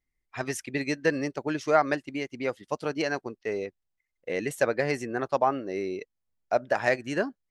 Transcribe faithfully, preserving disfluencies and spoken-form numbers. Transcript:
حافز كبير جدًا إن أنت كل شوية عمّال تبيع، تبيع. وفي الفترة دي أنا كنت آآ لسه باجهّز إن أنا طبعًا آآ أبدأ حياة جديدة.